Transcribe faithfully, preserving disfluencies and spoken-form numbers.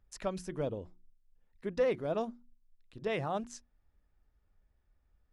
Hans comes to Gretel. Good day, Gretel. Good day, Hans.